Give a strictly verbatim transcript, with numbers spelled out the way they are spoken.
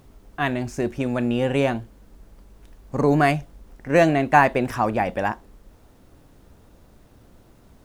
อ่านหนังสือพิมพ์วันนี้เรียงรู้ไหมเรื่องนั้นกลายเป็นข่าวใหญ่ไปละ